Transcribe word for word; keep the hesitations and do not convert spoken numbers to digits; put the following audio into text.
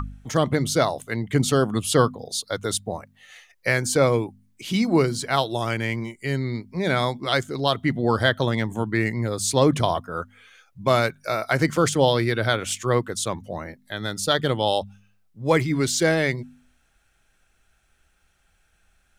Trump himself in conservative circles at this point. And so he was outlining in, you know, I, a lot of people were heckling him for being a slow talker. But uh, I think, first of all, he had had a stroke at some point. And then second of all, what he was saying